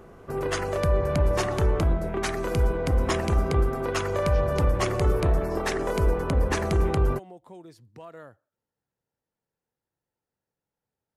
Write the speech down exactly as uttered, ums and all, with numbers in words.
Promo code is butter.